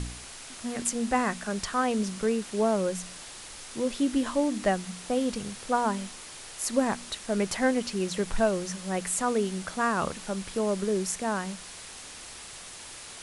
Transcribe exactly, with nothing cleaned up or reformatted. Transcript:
Glancing back on time's brief woes, will he behold them fading fly, swept from eternity's repose like sullying cloud from pure blue sky?